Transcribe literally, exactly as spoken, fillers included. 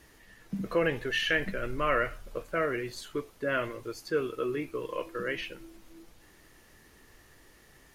According to Schenker and Mara, authorities swooped down on the still illegal operation.